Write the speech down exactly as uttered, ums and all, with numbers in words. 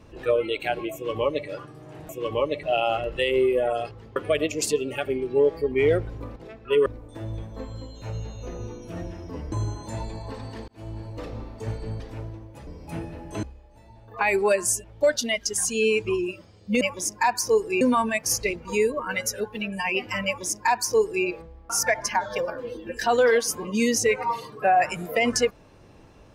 go in the Academy Philharmonica. Philharmonic. Uh, they uh, were quite interested in having the world premiere. They were I was fortunate to see the new, it was absolutely Numomic's debut on its opening night, and it was absolutely spectacular. The colors, the music, the inventive